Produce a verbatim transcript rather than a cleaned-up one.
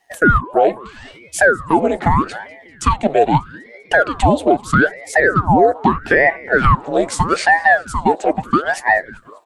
right? We want to create a committee. Go to Jules' website, work the cat, links to the show notes, and you'll take the